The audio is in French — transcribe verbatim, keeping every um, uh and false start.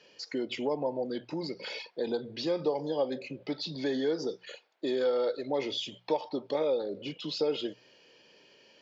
Parce que tu vois, moi, mon épouse, elle aime bien dormir avec une petite veilleuse. Et, euh, et moi, je supporte pas euh, du tout ça. J'ai